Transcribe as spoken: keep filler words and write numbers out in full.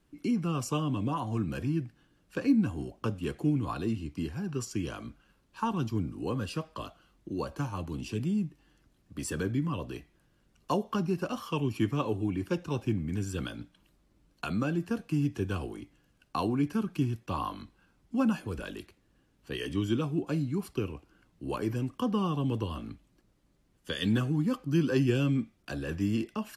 إذا صام معه المريض فإنه قد يكون عليه في هذا الصيام حرج ومشقة وتعب شديد بسبب مرضه، أو قد يتأخر شفاؤه لفترة من الزمن، أما لتركه التداوي أو لتركه الطعام ونحو ذلك فيجوز له أن يفطر. وإذا انقضى رمضان فإنه يقضي الأيام الذي أفطر